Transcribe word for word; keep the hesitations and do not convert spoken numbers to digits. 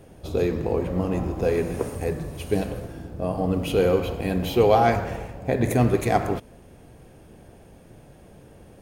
State employees money that they had, had spent uh, on themselves, and so I had to come to the Capitol